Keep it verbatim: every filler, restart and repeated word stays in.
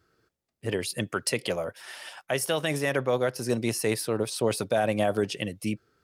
hitters in particular. I still think Xander Bogaerts is going to be a safe sort of source of batting average in a deep